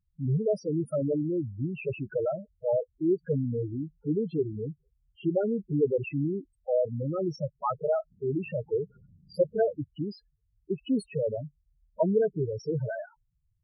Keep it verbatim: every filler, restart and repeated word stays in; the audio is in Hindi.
महिला सेमीफाइनल में बी शशिकला और ए कन्नौजी पुडुचेरी ने शिवानी प्रियदर्शिनी और मोनालिसा पात्रा ओडिशा को सत्रह इक्कीस, इक्कीस चौदह, पंद्रह तेरह से हराया।